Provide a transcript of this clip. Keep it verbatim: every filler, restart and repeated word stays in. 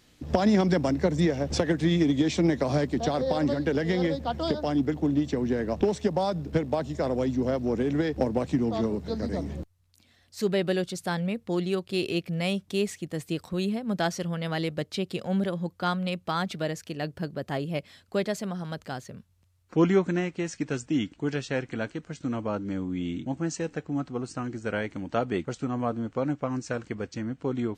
पानी हमने बंद कर दिया है। सेक्रेटरी इरिगेशन ने कहा है कि चार पाँच घंटे लगेंगे कि पानी बिल्कुल नीचे हो जाएगा, तो उसके बाद फिर बाकी कार्रवाई जो है वो रेलवे और बाकी लोग जो है करेंगे। सूबे बलूचिस्तान में पोलियो के एक नए केस की तस्दीक हुई है। मुतासिर होने वाले बच्चे की उम्र हुक्काम ने पाँच बरस के लगभग बताई है। क्वेटा से मोहम्मद कासिम। पोलियो के नए केस की तस्दीक क्वेटा शहर के इलाके पश्तूनाबाद में हुई। महकमा सेहत हुकूमत बलूचिस्तान के जराये के मुताबिक पश्तूनाबाद में पौने पाँच साल के बच्चे में पोलियो